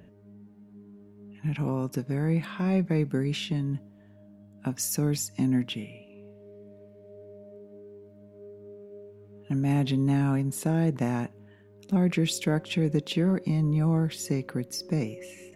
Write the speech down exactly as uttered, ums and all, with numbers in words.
and it holds a very high vibration of source energy. Imagine now inside that larger structure that you're in your sacred space.